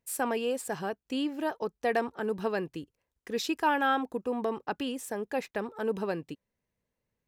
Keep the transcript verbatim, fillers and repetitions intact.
समये सः तीव्र ओत्तडम् अनुभवन्ति, कृषिकाणां कुटुम्बम् अपि सङ्कष्टम् अनुभवन्ति।